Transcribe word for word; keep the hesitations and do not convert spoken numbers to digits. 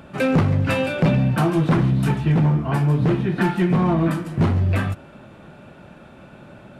Amo sushi sushi mon, amo sushi sushi mon.